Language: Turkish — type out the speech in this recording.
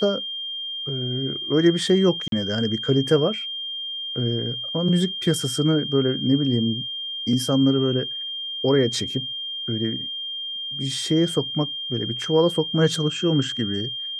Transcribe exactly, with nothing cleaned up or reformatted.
da e, öyle bir şey yok yine de. Hani bir kalite var. E, ama müzik piyasasını böyle ne bileyim insanları böyle oraya çekip böyle bir şeye sokmak böyle bir çuvala sokmaya çalışıyormuş gibi.